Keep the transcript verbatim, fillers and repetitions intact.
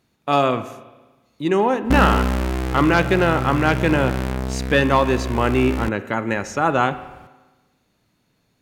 of, you know what? Nah, I'm not gonna, I'm not gonna spend all this money on a carne asada.